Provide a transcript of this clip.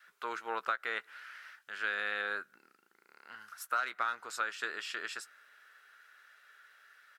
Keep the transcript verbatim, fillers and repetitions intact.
To už bolo také, že starý pánko sa ešte, ešte, ešte